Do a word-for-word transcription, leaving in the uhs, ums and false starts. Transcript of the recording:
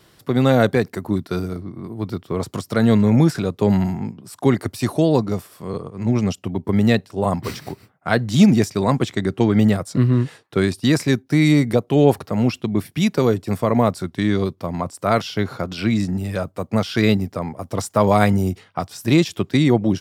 Вспоминаю опять какую-то вот эту распространенную мысль о том, сколько психологов нужно, чтобы поменять лампочку. Один, если лампочка готова меняться. Угу. То есть, если ты готов к тому, чтобы впитывать информацию, ты ее там от старших, от жизни, от отношений, там, от расставаний, от встреч, то ты ее будешь